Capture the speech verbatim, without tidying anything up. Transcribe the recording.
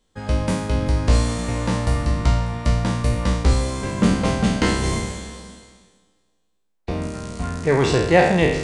There was a definite